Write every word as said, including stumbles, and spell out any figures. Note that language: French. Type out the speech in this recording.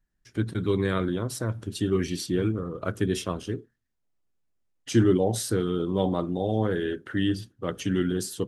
Je peux te donner un lien, c'est un petit logiciel euh, à télécharger. Tu le lances euh, normalement et puis bah, tu le laisses